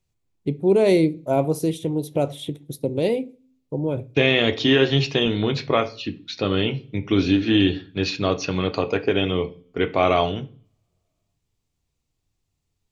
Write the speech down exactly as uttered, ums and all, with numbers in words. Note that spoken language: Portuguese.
E por aí, ah, vocês têm muitos pratos típicos também? Como é? Tem, aqui a gente tem muitos pratos típicos também. Inclusive, nesse final de semana eu tô até querendo preparar um.